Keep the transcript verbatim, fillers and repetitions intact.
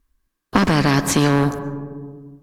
Aberráció.